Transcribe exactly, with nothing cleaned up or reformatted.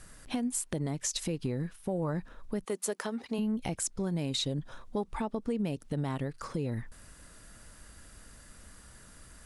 Hence, the next figure, four, with its accompanying explanation, will probably make the matter clear.